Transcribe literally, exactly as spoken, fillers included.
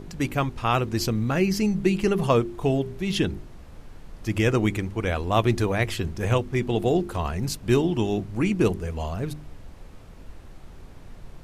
to become part of this amazing beacon of hope called Vision. Together we can put our love into action to help people of all kinds build or rebuild their lives